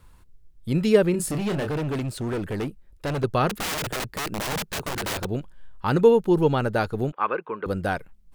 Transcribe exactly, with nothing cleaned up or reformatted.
இந்தியாவின் சிறிய நகரங்களின் சூழல்களை தனது பார்வையாளர்களுக்கு நகர்த்த கொண்டதாகவும் அனுபவபூர்வமானதாகவும் அவர் கொண்டு வந்தார்.